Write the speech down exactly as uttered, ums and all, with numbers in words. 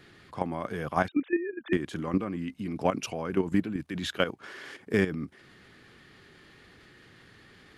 kommer øh, rejsen til, til, til London i, i en grøn trøje. Det var vitterligt, det de skrev. Øhm,